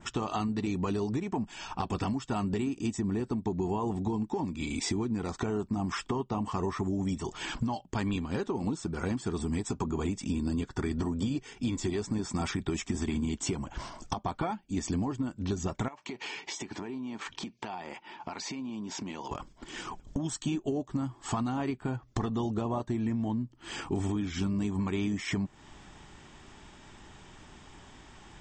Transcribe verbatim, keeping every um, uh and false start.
что Андрей болел гриппом, а потому что Андрей этим летом побывал в Гонконге и сегодня расскажет нам, что там хорошего увидел. Но помимо этого мы собираемся, разумеется, поговорить и на некоторые другие интересные с нашей точки зрения темы. А пока, если можно, для затравки стихотворение «В Китае» Арсения Несмелого. Узкие окна, фонарика, продолговатый лимон, выжженный в мреющем